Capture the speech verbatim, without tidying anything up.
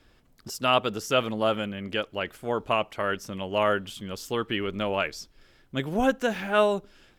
stop at the seven eleven and get like four Pop-Tarts and a large, you know, Slurpee with no ice. I'm like, what the hell?